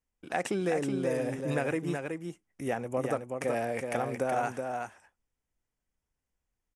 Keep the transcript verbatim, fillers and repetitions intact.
الاكل ال- المغربي، يعني برضك آه، الكلام ده